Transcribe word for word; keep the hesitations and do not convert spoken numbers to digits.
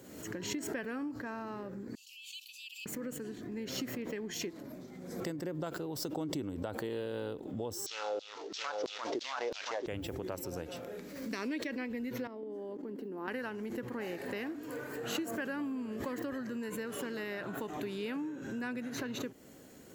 Și sperăm ca măsură să ne și fi reușit. Te întreb dacă o să continui, dacă o să faci o continuare a ceea ce ai început astăzi aici. Da, noi chiar ne-am gândit la o continuare, la anumite proiecte și sperăm cu ajutorul Dumnezeu să le înfăptuim. Ne-am gândit și la niște